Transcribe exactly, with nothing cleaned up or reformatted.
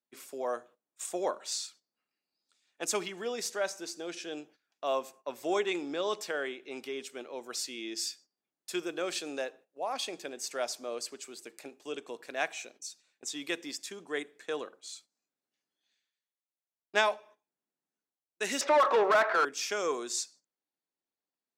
for force. And so he really stressed this notion of avoiding military engagement overseas to the notion that Washington had stressed most, which was the con- political connections. And so you get these two great pillars. Now, the historical record shows